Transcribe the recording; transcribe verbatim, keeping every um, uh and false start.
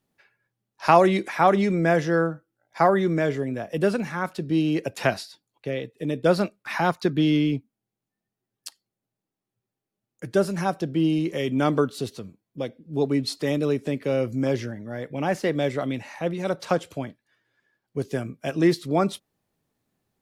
How are you, how do you measure, how are you measuring that? It doesn't have to be a test. Okay. And it doesn't have to be, it doesn't have to be a numbered system, like what we'd standardly think of measuring, right? When I say measure, I mean, have you had a touch point with them at least once